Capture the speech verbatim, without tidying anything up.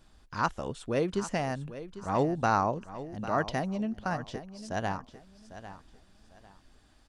Athos waved his hand, Raoul bowed, and D'Artagnan and Planchet set out.